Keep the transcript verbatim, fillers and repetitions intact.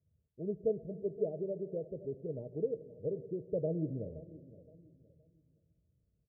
অনুষ্ঠান সম্পর্কে আজে বাজে কয়েকটা প্রশ্ন না করে বরং কেসটা বানিয়ে দিন।